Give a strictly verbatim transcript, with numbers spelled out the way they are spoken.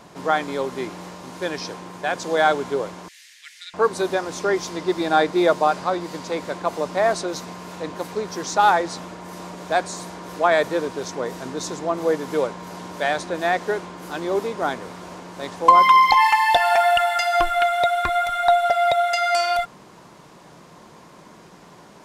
grind the O D and finish it. That's the way I would do it. But for the purpose of the demonstration, to give you an idea about how you can take a couple of passes and complete your size, that's why I did it this way. And this is one way to do it. Fast and accurate on the O D grinder. Thanks for watching.